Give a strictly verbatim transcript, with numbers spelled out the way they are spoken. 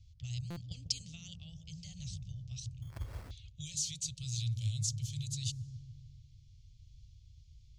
bleiben und den Wal auch in der Nacht beobachten. U S-Vizepräsident Vance befindet sich